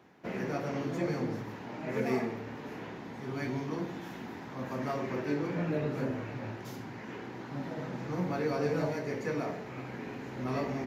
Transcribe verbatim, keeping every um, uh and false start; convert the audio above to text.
అయితే అతని నుంచి మేము ఒకటి ఇరవై గుండ్లు పద్నాలుగు పద్దెలు మరియు అదేవిధంగా చర్చల నలభై